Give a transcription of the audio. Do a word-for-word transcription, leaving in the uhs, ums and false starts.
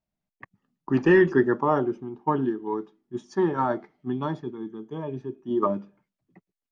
Kuid eelkõige paelus mind Hollywood, just see aeg, mil naised olid veel tõelised diivad.